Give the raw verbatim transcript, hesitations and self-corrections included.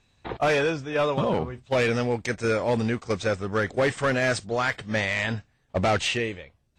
Oh, yeah, this is the other one oh. that we've played, and then we'll get to all the new clips after the break. White friend asks black man about shaving.